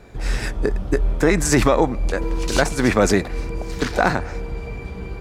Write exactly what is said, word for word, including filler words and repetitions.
Drehen Sie sich mal um. Lassen Sie mich mal sehen. Da.